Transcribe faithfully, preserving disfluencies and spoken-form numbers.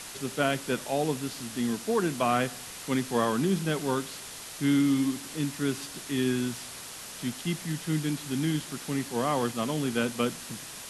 the fact that all of this is being reported by twenty-four hour news networks whose interest is to keep you tuned into the news for twenty-four hours. Not only that, but